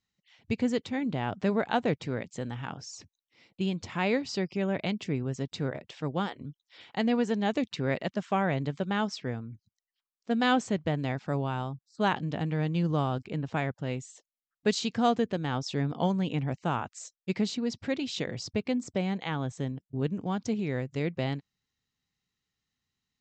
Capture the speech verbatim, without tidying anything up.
because it turned out there were other turrets in the house. The entire circular entry was a turret, for one, and there was another turret at the far end of the mouse room. The mouse had been there for a while, flattened under a new log in the fireplace. But she called it the mouse room only in her thoughts, because she was pretty sure Spick and Span Allison wouldn't want to hear there'd been